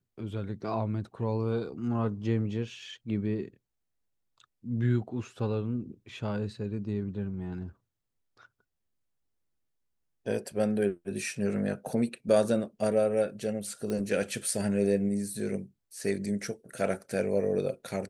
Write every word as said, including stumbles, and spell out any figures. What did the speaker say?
Özellikle Ahmet Kural ve Murat Cemcir gibi büyük ustaların şaheseri diyebilirim yani. Evet, ben de öyle düşünüyorum ya. Komik, bazen ara ara canım sıkılınca açıp sahnelerini izliyorum. Sevdiğim çok bir karakter var orada.